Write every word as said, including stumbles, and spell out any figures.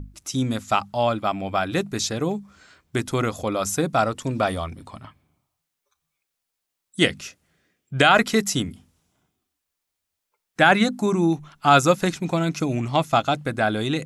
تیم فعال و مولد بشه رو به طور خلاصه براتون بیان میکنم. یک، درک تیمی. در یک گروه اعضا فکر میکنن که اونها فقط به دلایل